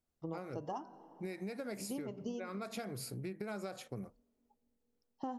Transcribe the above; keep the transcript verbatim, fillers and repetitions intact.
bu Anladım. noktada. Ne, ne demek Değil mi? istiyorsun? Bir Değil. anlatır mısın? Bir, biraz aç bunu.